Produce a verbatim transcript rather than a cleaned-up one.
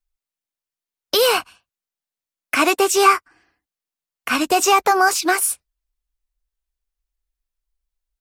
いえ、カルテジア、カルテジアと申します。